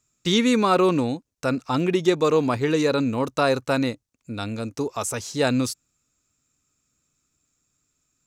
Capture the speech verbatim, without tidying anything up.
TV ಮಾರೋನು ತನ್ ಅಂಗ್ಡಿಗೆ ಬರೋ ಮಹಿಳೆಯರನ್ ನೋಡ್ತಾ ಇರ್ತಾನೆ, ನಂಗಂತೂ ಅಸಹ್ಯ ಅನ್ನುಸ್ತು.